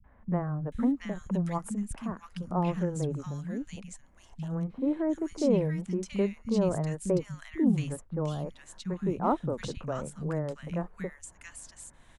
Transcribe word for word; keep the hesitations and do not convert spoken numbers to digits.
Now the princess can walk in paths with all her ladies in waiting. And when she heard the tune, she stood still and her face beamed with joy, for she also could play Where's Augustus?